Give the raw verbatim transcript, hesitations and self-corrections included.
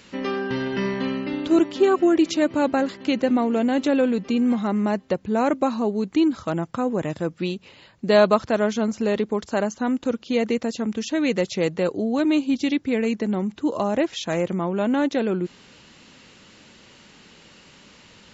ترکیه غواړي چې په بلخ کې د مولانا جلال الدین محمد د پلار بهاوالدین خانقاه ورغوي. د باختر اژانس له ریپورت سره سم ترکیه د ته چمتو شوې ده چې د اوومې هجري پیړۍ د نامتو عارف شاعر مولانا جلال